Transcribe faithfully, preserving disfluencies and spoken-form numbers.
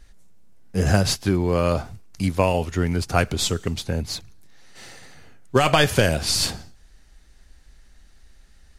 it has to uh, evolve during this type of circumstance. Rabbi Fass.